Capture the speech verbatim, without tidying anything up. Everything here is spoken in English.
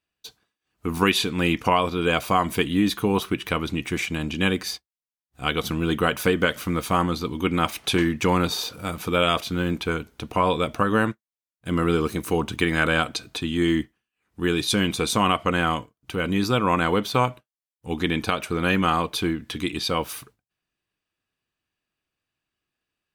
We've recently piloted our FarmFit Use course, which covers nutrition and genetics. I got some really great feedback from the farmers that were good enough to join us uh, for that afternoon to, to pilot that program. And we're really looking forward to getting that out to you really soon. So sign up on our to our newsletter on our website, or get in touch with an email to, to get yourself